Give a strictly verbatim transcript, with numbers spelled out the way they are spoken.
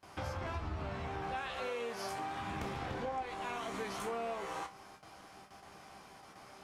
That is quite out of this world.